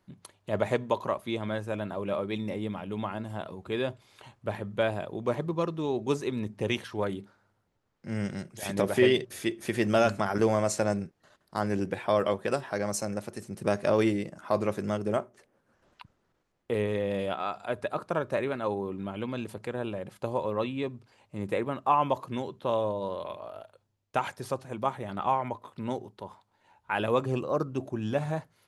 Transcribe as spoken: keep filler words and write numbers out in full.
يعني بحب أقرأ فيها مثلا، أو لو قابلني أي معلومة عنها أو كده بحبها. وبحب برضو جزء من التاريخ شوية. امم في يعني طب بحب. في في في في دماغك مم. معلومة مثلا عن البحار او كده، حاجة مثلا لفتت انتباهك قوي حاضرة في دماغك دلوقتي؟ إيه، أ- أكتر تقريبا، أو المعلومة اللي فاكرها اللي عرفتها قريب، إن تقريبا أعمق نقطة تحت سطح البحر، يعني أعمق نقطة على وجه الأرض كلها،